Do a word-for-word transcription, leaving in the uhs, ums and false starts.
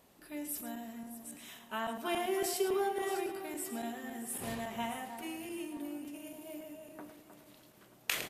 Christmas. I wish you a Merry Christmas and a Happy